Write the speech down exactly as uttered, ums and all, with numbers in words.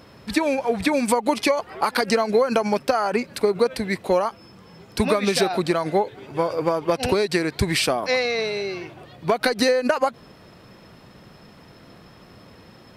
ubyumva gutyo akagira ngo wenda motari twebwe tubikora tugamije kugira ngo batwegere tubishaka bakagenda